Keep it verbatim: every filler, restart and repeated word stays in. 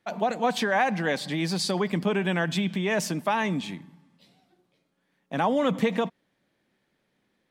What, what's your address, Jesus, so we can put it in our G P S and find you? And I want to pick up